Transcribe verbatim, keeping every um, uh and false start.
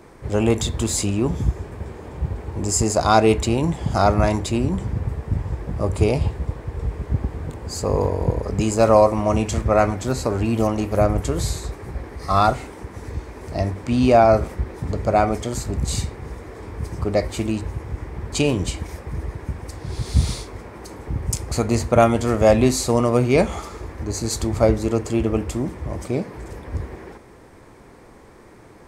related to C U. This is R eighteen, R nineteen. Okay, so these are all monitor parameters or read only parameters. R and P are the parameters which could actually change. So this parameter value is shown over here. This is two five zero three two two. Okay,